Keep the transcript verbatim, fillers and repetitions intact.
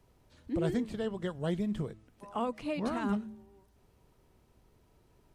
But mm-hmm. I think today we'll get right into it. Okay, We're Tom.